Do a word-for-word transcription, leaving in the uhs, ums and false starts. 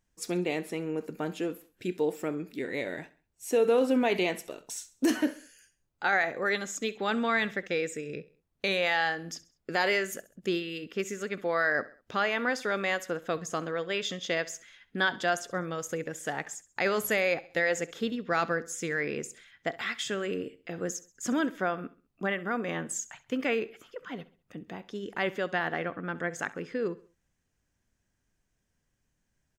swing dancing with a bunch of people from your era. So those are my dance books. All right, we're going to sneak one more in for Casey. And that is the, Casey's looking for polyamorous romance with a focus on the relationships, not just or mostly the sex. I will say there is a Katie Roberts series that actually, it was someone from When in Romance. I think I, I think it might have been Becky. I feel bad. I don't remember exactly who.